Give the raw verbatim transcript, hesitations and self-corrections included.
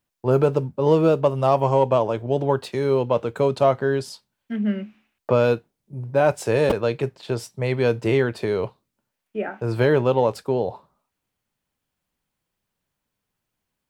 A little bit, the, a little bit about the Navajo, about like World War Two, about the Code Talkers. Mm-hmm. But that's it. Like, it's just maybe a day or two. Yeah. There's very little at school.